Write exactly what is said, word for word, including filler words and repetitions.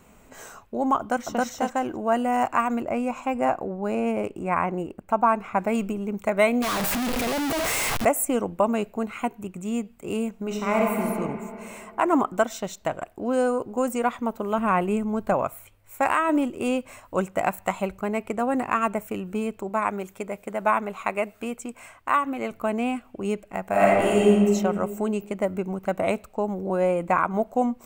وما اقدرش اشتغل ولا اعمل اي حاجه. ويعني طبعا حبايبي اللي متابعيني عارفين الكلام ده، بس ربما يكون حد جديد ايه مش عارف الظروف. انا ما اقدرش اشتغل وجوزي رحمه الله عليه متوفي، فاعمل ايه؟ قلت افتح القناه كده وانا قاعده في البيت وبعمل كده كده بعمل حاجات بيتي، اعمل القناه ويبقى بقى ايه تشرفوني كده بمتابعتكم ودعمكم.